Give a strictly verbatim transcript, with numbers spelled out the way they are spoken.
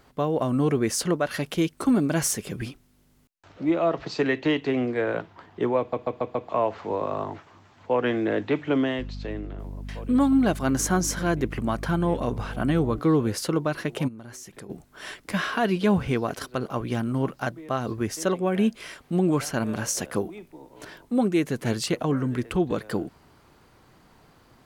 پاو او نورو ویستلو برخه کې کوم مرسته کوي؟ We are facilitating uh, evacuation of uh, foreign diplomats and موږ له افغانستان څخه ډیپلوماټانو او بهرنیو وګړو ویستلو برخه کې مرسته کوو. که هر یو هیواد خپل او یا نور اتباع ویستل غواړي موږ ورسره مرسته کوو. موږ دې ته ترجیح او لومړیتوب ورکوو.